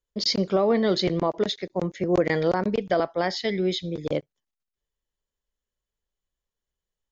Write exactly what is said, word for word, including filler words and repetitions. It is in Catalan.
S'inclouen els immobles que configuren l'àmbit de la plaça Lluís Millet.